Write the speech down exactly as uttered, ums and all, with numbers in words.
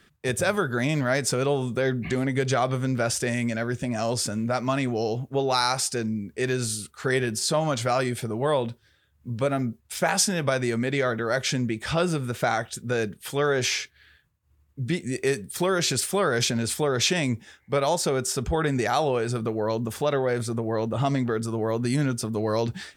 it's evergreen, right? So it'll, they're doing a good job of investing and everything else. And that money will, will last. And it has created so much value for the world. But I'm fascinated by the Omidyar direction because of the fact that Flourish, be, it Flourish is flourish and is flourishing, but also it's supporting the Alloys of the world, the Flutterwaves of the world, the Hummingbirds of the world, the Units of the world.